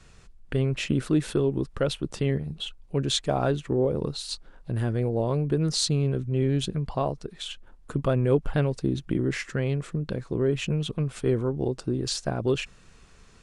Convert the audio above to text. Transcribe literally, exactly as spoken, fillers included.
being chiefly filled with Presbyterians or disguised Royalists, and having long been the scene of news and politics, could by no penalties be restrained from declarations unfavorable to the established